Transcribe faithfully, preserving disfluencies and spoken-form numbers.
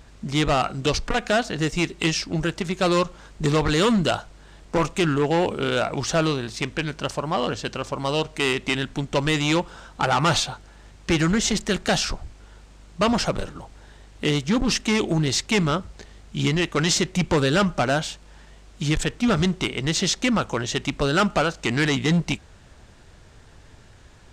lleva dos placas, es decir, es un rectificador de doble onda, porque luego eh, usa lo del siempre en el transformador, ese transformador que tiene el punto medio a la masa, pero no es este el caso. Vamos a verlo. Eh, yo busqué un esquema y en el, con ese tipo de lámparas, y efectivamente en ese esquema con ese tipo de lámparas, que no era idéntico,